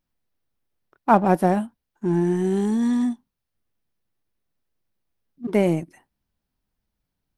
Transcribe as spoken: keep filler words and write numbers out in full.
아, 맞아요? 아, 네.